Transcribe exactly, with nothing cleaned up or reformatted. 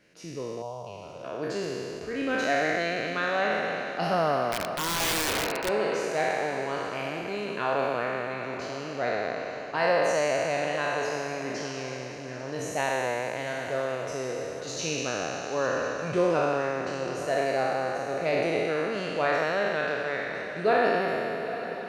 to belong, which is pretty much everything in my life. Uh, I don't expect or want anything out of my morning routine right away. I don't say, okay, I'm going to have this morning routine, you know, on this Saturday, and I'm going to just change my life. Or you don't have a morning routine, setting it up, and it's like, okay, I did it for a week, why is my life not different? You got to be